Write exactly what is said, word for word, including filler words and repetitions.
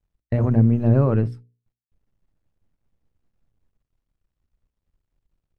Es una mina de oro eso.